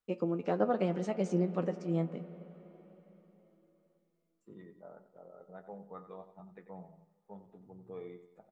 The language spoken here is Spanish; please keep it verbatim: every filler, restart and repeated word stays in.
que comunicando, porque hay empresas que sí le importa el cliente. Sí, la, la verdad concuerdo bastante con, con tu punto de vista.